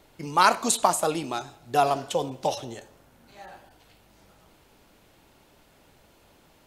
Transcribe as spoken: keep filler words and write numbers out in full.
Di Markus pasal lima dalam contohnya.